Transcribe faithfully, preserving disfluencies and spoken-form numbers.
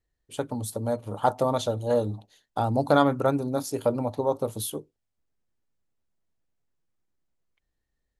بشكل مستمر حتى وانا شغال، آه ممكن اعمل براند لنفسي يخليني مطلوب اكتر في السوق.